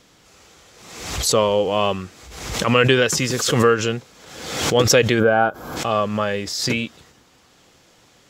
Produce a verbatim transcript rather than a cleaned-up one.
So um, I'm going to do that C six conversion. Once I do that, uh, my seat